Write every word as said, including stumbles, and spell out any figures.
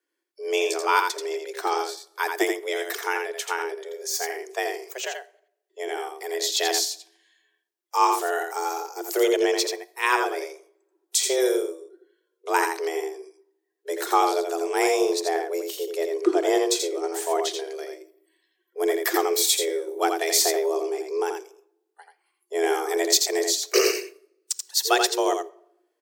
means a lot to me because I think we are kind of trying to do the same thing. For sure. You know, and it's just offer uh, a three-dimensionality to black men because of the lanes that we keep getting put into, unfortunately, when it comes to what they say will make money. You know, and it's and it's it's much more